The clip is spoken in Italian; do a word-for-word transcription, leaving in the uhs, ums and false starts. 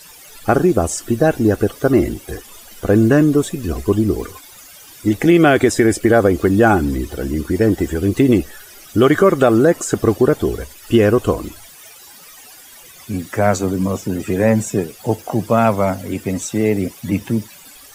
arriva a sfidarli apertamente, prendendosi gioco di loro. Il clima che si respirava in quegli anni tra gli inquirenti fiorentini lo ricorda l'ex procuratore Piero Toni. Il caso del mostro di Firenze occupava i pensieri di tutti